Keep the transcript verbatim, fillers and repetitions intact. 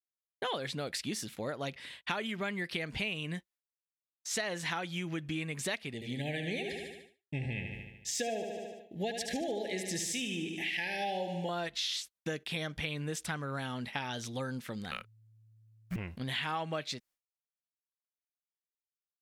No, there's no excuses for it. Like, how you run your campaign says how you would be an executive. You know what I mean? Mm-hmm. So what's cool is to see how much the campaign this time around has learned from that, hmm. and how much it